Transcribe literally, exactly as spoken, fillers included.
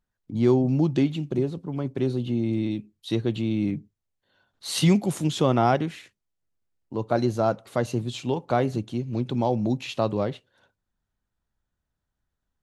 E eu mudei de empresa para uma empresa de cerca de cinco funcionários, localizado, que faz serviços locais aqui, muito mal multiestaduais.